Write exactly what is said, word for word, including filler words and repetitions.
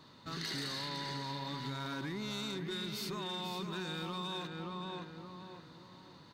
یا غریب صابرا